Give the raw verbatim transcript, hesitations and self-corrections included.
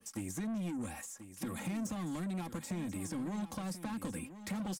in the U S Through hands-on learning opportunities and world-class faculty, Temple's